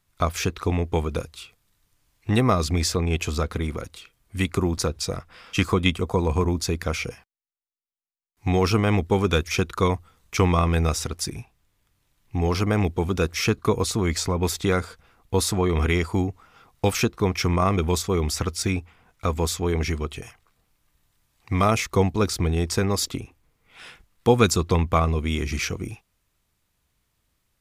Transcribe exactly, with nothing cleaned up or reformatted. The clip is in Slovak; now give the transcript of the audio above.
a všetko mu povedať. Nemá zmysel niečo zakrývať, vykrúcať sa, či chodiť okolo horúcej kaše. Môžeme mu povedať všetko, čo máme na srdci. Môžeme mu povedať všetko o svojich slabostiach, o svojom hriechu, o všetkom, čo máme vo svojom srdci a vo svojom živote. Máš komplex menejcennosti? Povedz o tom Pánovi Ježišovi.